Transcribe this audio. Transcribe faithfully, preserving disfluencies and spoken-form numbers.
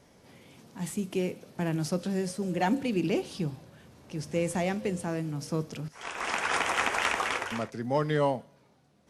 Así que para nosotros es un gran privilegio que ustedes hayan pensado en nosotros. El matrimonio